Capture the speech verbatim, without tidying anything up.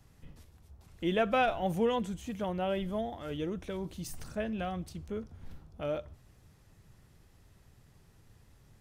Et là-bas, en volant tout de suite, là, en arrivant, il euh, y a l'autre là-haut qui se traîne, là, un petit peu. Euh...